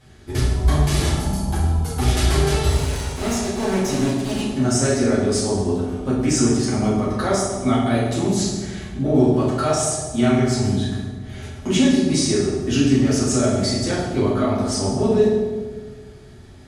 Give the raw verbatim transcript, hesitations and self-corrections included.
Нас выбирайте и на сайте Радио Свобода. Подписывайтесь на мой подкаст на iTunes, Google Podcast, Яндекс.Музыка. Включайте беседу, пишите мне в социальных сетях и в аккаунтах Свободы.